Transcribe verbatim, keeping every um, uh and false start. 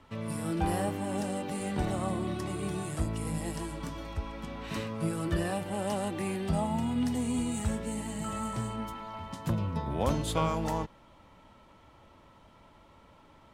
You'll never be lonely again. You'll never be lonely again. Once I want